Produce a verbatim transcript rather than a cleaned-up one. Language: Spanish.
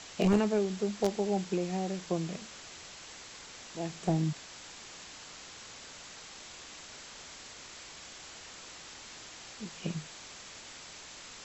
Es una pregunta un poco compleja de responder, bastante. Ok.